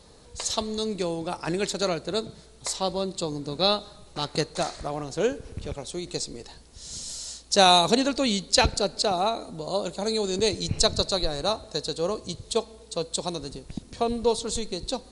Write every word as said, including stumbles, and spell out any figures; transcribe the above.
삼는 경우가 아닌 걸 찾아라 할 때는 사 번 정도가 맞겠다라고 하는 것을 기억할 수 있겠습니다. 자, 흔히들 또 이짝 저짝 뭐 이렇게 하는 경우도 있는데 이짝 저짝이 아니라 대체적으로 이쪽 저쪽 한다든지 편도 쓸 수 있겠죠.